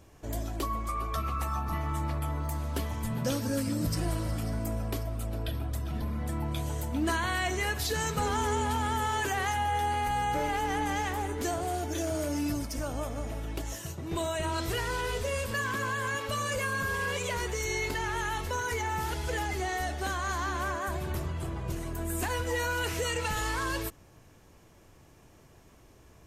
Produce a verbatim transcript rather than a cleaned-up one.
Dobro jutro, najljepše more. Dobro jutro, moja predivna, moja jedina, moja preljepa zemlja Hrvatska.